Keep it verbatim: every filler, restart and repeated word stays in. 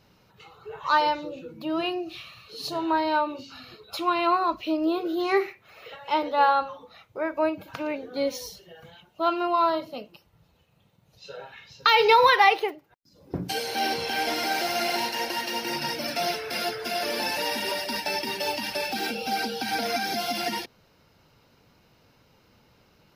I am doing so my um to my own opinion here, and um we're going to do this. Let me know what I think. I know what I can.